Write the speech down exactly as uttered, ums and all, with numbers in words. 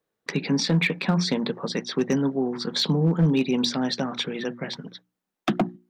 The concentric calcium deposits within the walls of small and medium-sized arteries are present.